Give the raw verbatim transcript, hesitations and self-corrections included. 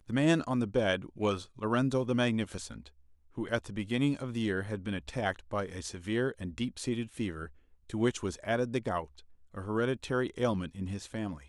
The man on the bed was Lorenzo the Magnificent, who at the beginning of the year had been attacked by a severe and deep-seated fever, to which was added the gout, a hereditary ailment in his family.